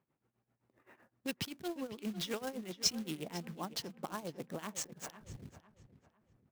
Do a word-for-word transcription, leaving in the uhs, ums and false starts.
The people will enjoy the tea and want to buy the glasses.